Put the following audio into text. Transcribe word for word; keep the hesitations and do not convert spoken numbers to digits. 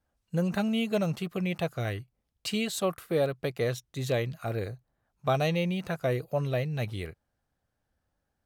नोंथांनि गोनांथिफोरनि थाखाय थि सफ्टवेयर पैकेज डिजाइन आरो बानायनायनि थाखाय अनलाइन नागिर।